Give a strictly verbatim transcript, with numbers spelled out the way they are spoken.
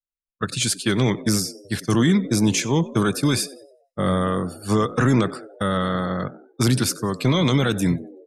практически, ну, из каких-то руин, из ничего превратилась э, в рынок э, зрительского кино номер один.